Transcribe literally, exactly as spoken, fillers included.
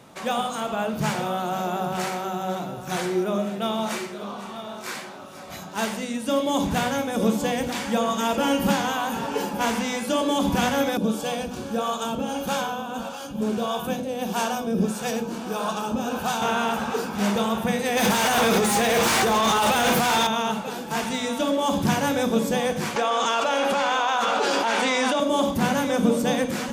یا ابوالفضل خیر الناس عزیز و محترم حسین یا ابوالفضل عزیز و محترم حسین یا ابوالفضل مدافع حرم حسین یا ابوالفضل مدافع حرم حسین یا ابوالفضل عزیز و محترم حسین یا ابوالفضل عزیز و محترم حسین